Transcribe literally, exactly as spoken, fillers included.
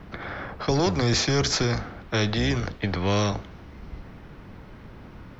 холодное сердце один и два